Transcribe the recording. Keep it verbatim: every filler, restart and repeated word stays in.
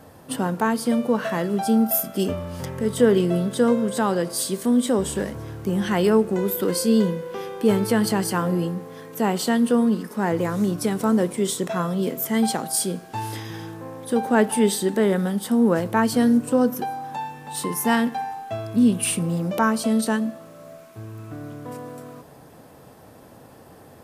船八千过海路经此地，被这里云遮雾罩的奇峰秀水、林海幽谷所吸引，便降下祥云，在山中一块两米见方的巨石旁野餐小憩。这块巨石被人们称为八仙桌子，此山亦取名八仙山。